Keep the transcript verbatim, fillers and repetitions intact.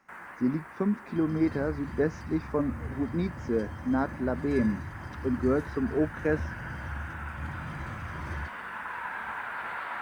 Sie liegt fünf Kilometer südwestlich von Roudnice nad Labem und gehört zum Okres